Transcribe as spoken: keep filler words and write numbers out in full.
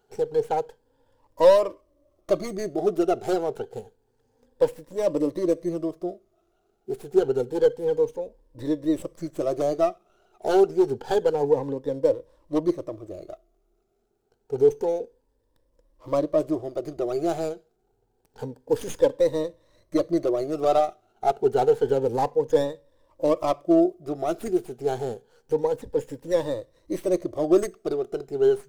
से अपने साथ, और कभी भी बहुत ज़्यादा भय मत रखें। परिस्थितियाँ बदलती रहती हैं दोस्तों, स्थितियाँ बदलती रहती हैं दोस्तों, धीरे धीरे सब चीज़ चला जाएगा और ये जो भय बना हुआ हम लोग के अंदर वो भी खत्म हो जाएगा। तो दोस्तों हमारे पास जो होम्योपैथिक दवाइयाँ हैं, हम कोशिश करते हैं कि अपनी दवाइयों द्वारा आपको ज़्यादा से ज़्यादा लाभ पहुँचाएँ और आपको जो मानसिक स्थितियाँ हैं, जो मानसिक परिस्थितियाँ हैं, इस तरह के भौगोलिक परिवर्तन की वजह से